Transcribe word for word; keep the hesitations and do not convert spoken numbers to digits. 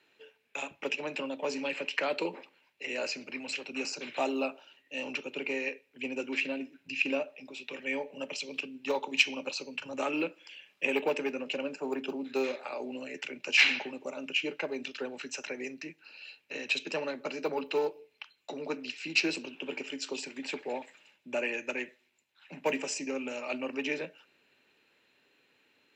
Uh, praticamente non ha quasi mai faticato e ha sempre dimostrato di essere in palla. È un giocatore che viene da due finali di fila in questo torneo, una persa contro Djokovic e una persa contro Nadal, e le quote vedono chiaramente favorito Ruud a uno virgola trentacinque, uno virgola quaranta circa, mentre troviamo Fritz a tre virgola venti. Eh, ci aspettiamo una partita molto comunque difficile, soprattutto perché Fritz col servizio può dare, dare un po' di fastidio al, al norvegese.